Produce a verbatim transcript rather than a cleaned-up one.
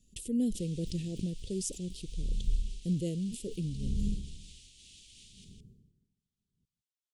for nothing but to have my place occupied, and then for England.